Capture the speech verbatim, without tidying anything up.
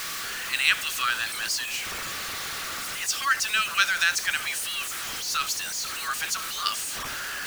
and amplify that message. It's hard to know whether that's going to be full of substance or if it's a bluff.